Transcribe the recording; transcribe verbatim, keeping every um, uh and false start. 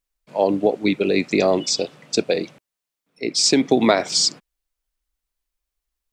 on what we believe the answer to be. It's simple maths.